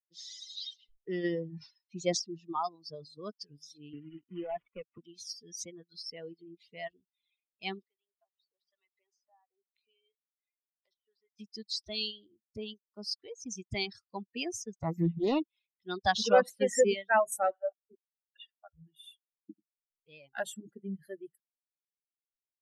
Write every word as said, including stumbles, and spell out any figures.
uh, fizéssemos mal uns aos outros, e, e eu acho que é por isso a cena do céu e do inferno é um bocadinho para as pessoas também pensarem que as suas atitudes têm, têm consequências e têm recompensa, estás a ver? Que não estás só a fazer... Radical, sabe? É. Acho um bocadinho radical.